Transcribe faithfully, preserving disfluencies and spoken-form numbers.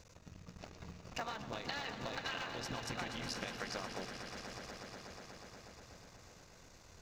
Come on. Like, no. like that was not a good use of it, for example.